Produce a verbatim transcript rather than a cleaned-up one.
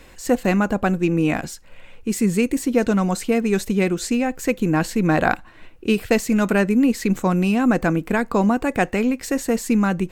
σε θέματα πανδημίας. Η συζήτηση για το νομοσχέδιο στη Γερουσία ξεκινά σήμερα. Η χθεσινοβραδινή συμφωνία με τα μικρά κόμματα κατέληξε σε σημαντική